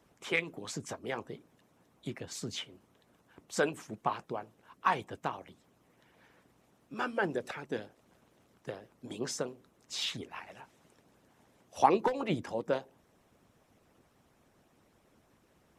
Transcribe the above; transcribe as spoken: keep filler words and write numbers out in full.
天国是怎么样的一个事情，征服八端，爱的道理。慢慢的，他的的名声起来了。皇宫里头的